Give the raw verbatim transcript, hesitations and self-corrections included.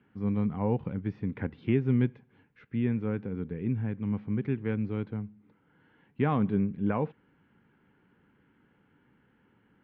sondern auch ein bisschen Katechese mitspielen sollte, also der Inhalt nochmal vermittelt werden sollte. Ja, und im Lauf